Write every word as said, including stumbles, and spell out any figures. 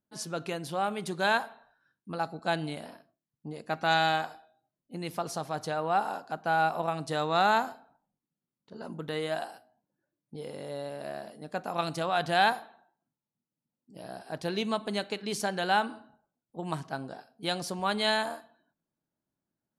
sebagian suami juga melakukannya. Ini kata ini falsafah Jawa, kata orang Jawa dalam budaya ya, kata orang Jawa ada ya, ada lima penyakit lisan dalam rumah tangga yang semuanya